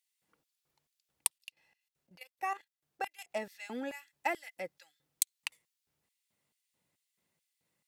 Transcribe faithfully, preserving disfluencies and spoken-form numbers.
Ɖeka kpe ɖe eve ŋu la, ele etɔ̃.